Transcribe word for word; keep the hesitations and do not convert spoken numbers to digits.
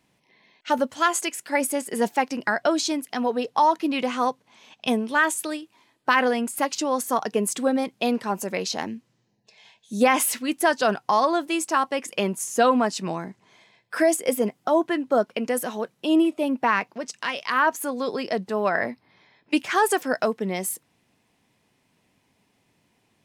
how the plastics crisis is affecting our oceans and what we all can do to help, and lastly, battling sexual assault against women in conservation. Yes, we touch on all of these topics and so much more. Chris is an open book and doesn't hold anything back, which I absolutely adore. Because of her openness,